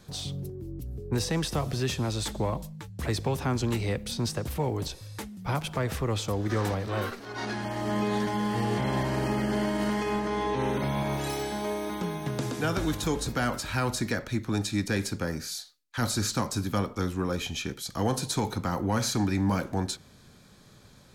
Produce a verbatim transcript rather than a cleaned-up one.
In the same start position as a squat, place both hands on your hips and step forwards, perhaps by a foot or so with your right leg. Now that we've talked about how to get people into your database, how to start to develop those relationships, I want to talk about why somebody might want to